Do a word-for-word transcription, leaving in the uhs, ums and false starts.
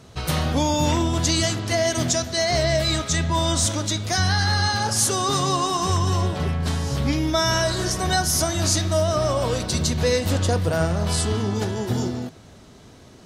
O dia inteiro te odeio, te busco, te caço, mas nos meus sonhos de noite te beijo, te abraço.